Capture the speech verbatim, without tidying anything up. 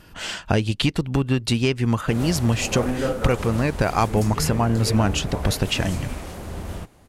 Які тут будуть дієві механізми, щоб припинити або максимально зменшити постачання?